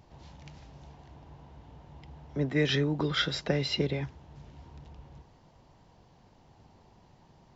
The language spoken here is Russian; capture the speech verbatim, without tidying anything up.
медвежий угол шестая серия